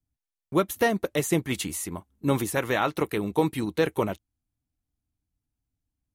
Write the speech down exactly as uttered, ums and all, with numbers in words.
WebStamp è semplicissimo, non vi serve altro che un computer con